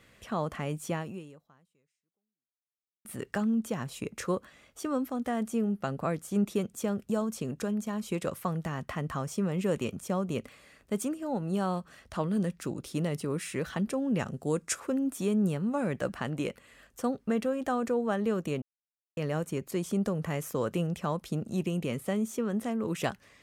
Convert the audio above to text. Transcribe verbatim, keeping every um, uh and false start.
跳台加越野滑雪子钢架雪车。新闻放大镜板块今天将邀请专家学者放大探讨新闻热点焦点。那今天我们要讨论的主题呢，就是韩中两国春节年味儿的盘点。从每周一到周五晚六点，了解最新动态，锁定调频一零点三新闻在路上。